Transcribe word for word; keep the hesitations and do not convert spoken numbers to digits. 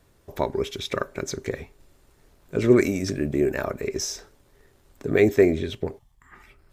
publish to start. That's okay. That's really easy to do nowadays. The main thing is just